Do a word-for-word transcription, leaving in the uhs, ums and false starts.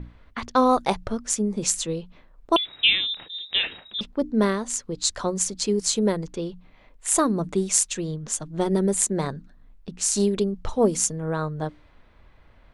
At all epochs in history, what liquid mass which constitutes humanity, some of these streams of venomous men, exuding poison around them.